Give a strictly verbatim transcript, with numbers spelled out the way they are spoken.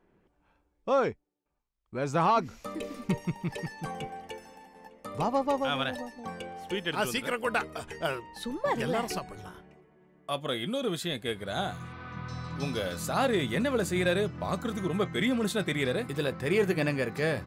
Hey, where's the hug? வா வா வா வா. ஸ்வீட் எடுத்து வா. சீக்கிரம் கொண்டா. சும்மா எல்லாரும் சாப்பிடலாம். அப்புறம் இன்னொரு விஷயம் கேக்குறேன். உங்க சாரு என்ன வேலை செய்யறாரு? பாக்குறதுக்கு ரொம்ப பெரிய மனுஷனா தெரியறாரு. இதுல தெரியறதுக்கு என்னங்க இருக்கு?